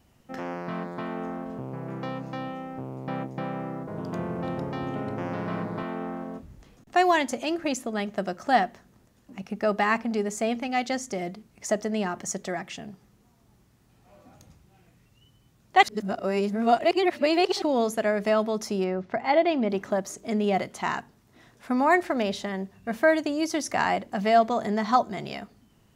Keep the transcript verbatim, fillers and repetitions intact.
If I wanted to increase the length of a clip, I could go back and do the same thing I just did, except in the opposite direction. That's the tools that are available to you for editing MIDI clips in the Edit tab. For more information, refer to the User's Guide available in the Help menu.